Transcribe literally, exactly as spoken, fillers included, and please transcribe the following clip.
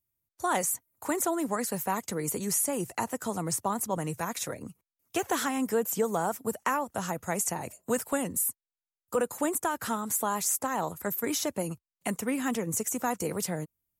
Plus, Quince only works with factories that use safe, ethical, and responsible manufacturing. Get the high-end goods you'll love without the high price tag with Quince. Go to quince dot com slash style for free shipping and three sixty-five day return.